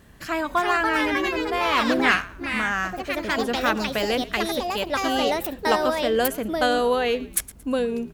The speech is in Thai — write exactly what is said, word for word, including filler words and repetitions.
ใครเขาก็ลางานกันทั้งนั้นแหละมึงอ่ะมากูจะพามึงไปเล่นไอซ์สเก็ตที่ Rockefeller Center เว้ยมึง